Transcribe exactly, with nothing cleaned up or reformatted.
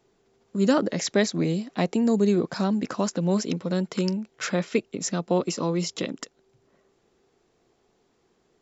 Without the expressway, I think nobody will come because the most important thing, traffic in Singapore is always jammed.